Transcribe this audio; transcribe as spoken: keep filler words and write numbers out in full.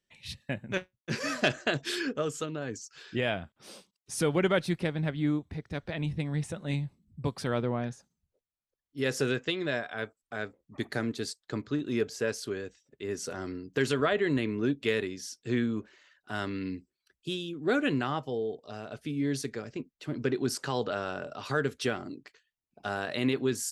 That was so nice. Yeah. So what about you, Kevin? Have you picked up anything recently, books or otherwise? Yeah, so the thing that I've I've become just completely obsessed with is um, there's a writer named Luke Geddes who um, he wrote a novel uh, a few years ago, I think, but it was called uh, A Heart of Junk, uh, and it was